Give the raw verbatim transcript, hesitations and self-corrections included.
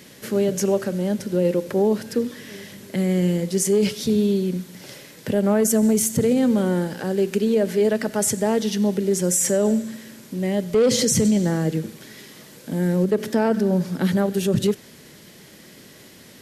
Foi a deslocamento do aeroporto. É, dizer que para nós é uma extrema alegria ver a capacidade de mobilização, né, deste seminário. Uh, o deputado Arnaldo Jordi